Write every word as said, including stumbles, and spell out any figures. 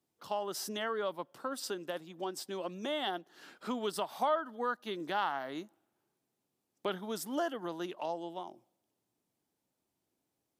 call a scenario of a person that he once knew, a man who was a hardworking guy, but who was literally all alone.